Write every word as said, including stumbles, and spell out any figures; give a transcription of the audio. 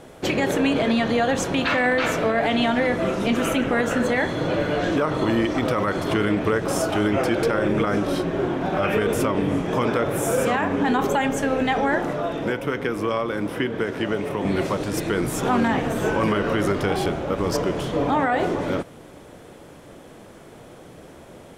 Did you get to meet any of the other speakers or any other interesting persons here? Yeah, we interact during breaks, during tea time, lunch. I've had some contacts. Yeah, some enough time to network? Network as well, and feedback even from the participants. Oh, nice. On my presentation. That was good. All right. Yeah.